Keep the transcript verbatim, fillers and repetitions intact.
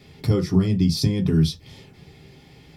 Coach Randy Sanders